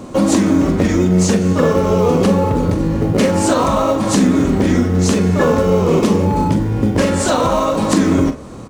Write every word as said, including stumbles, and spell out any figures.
Too beautiful. It's all too beautiful. It's all too